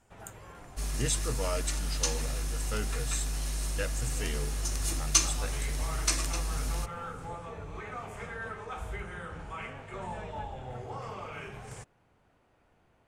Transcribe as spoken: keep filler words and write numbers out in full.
This provides control over focus, depth of field and perspective.